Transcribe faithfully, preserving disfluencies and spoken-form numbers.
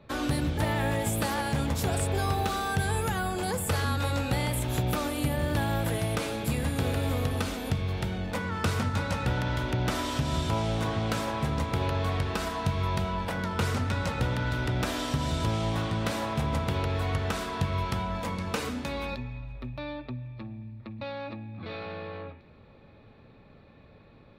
I'm embarrassed, I don't trust no one around us. I'm a mess for your love, it ain't you.